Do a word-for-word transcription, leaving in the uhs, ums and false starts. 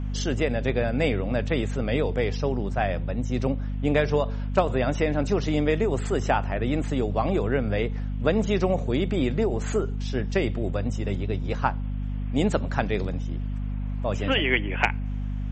事件的这个内容呢，这一次没有被收录在文集中。应该说，赵紫阳先生就是因为六四下台的，因此有网友认为文集中回避六四是这部文集的一个遗憾。您怎么看这个问题，鲍先生？是一个遗憾。